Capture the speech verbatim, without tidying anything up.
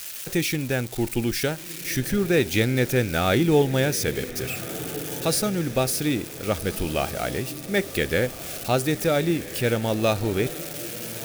ateşinden kurtuluşa, şükür de cennete nail olmaya sebeptir. Hasanül Basri rahmetullahi aleyh Mekke'de Hazreti Ali keremallahu vecih